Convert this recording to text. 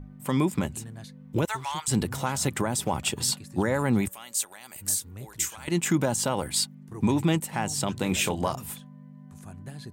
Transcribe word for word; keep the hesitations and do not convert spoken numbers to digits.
from movement. Whether mom's into classic dress watches, rare and refined ceramics, or tried and true bestsellers, Movement has something she'll love.